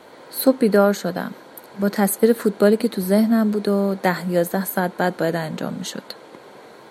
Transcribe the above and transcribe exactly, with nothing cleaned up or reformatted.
صبح بیدار شدم با تصویر فوتبالی که تو ذهنم بود و ده یازده ساعت بعد باید انجام میشد.